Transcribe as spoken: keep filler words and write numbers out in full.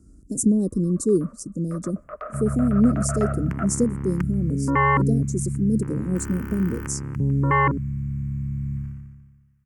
"That's my opinion too," said the Major, "for if I am not mistaken, instead of being harmless, the Gauchos are formidable out-and-out bandits."